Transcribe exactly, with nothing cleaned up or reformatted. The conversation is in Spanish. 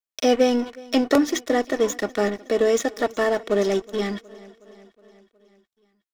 Eden entonces trata de escapar, pero es atrapada por el haitiano.